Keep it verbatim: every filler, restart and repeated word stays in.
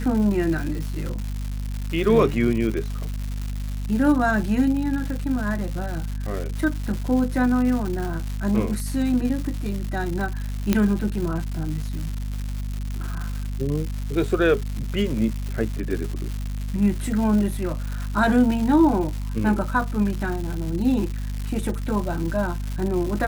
粉乳なんですよ。色は牛乳ですか？色は牛乳の時もあれば、はい、ちょっと紅茶のようなあの薄いミルクティーみたいな色の時もあったんですよ。うん、でそれは瓶に入って出てくる？いや違うんですよ。アルミのなんかカップみたいなのに給食当番があのお